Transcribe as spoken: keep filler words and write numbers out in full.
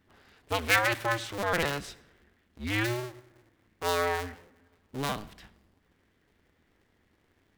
The very first word is, you are loved.